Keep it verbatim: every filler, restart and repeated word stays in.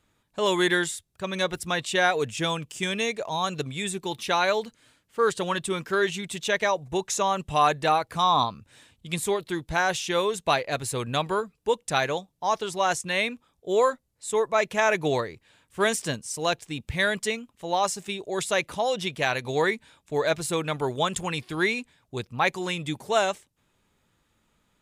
Hello, readers. Coming up, it's my chat with Joan Koenig on The Musical Child. First, I wanted to encourage you to check out books on pod dot com. You can sort through past shows by episode number, book title, author's last name, or sort by category. For instance, select the parenting, philosophy, or psychology category for episode number one twenty-three with Michaeline Doucleff.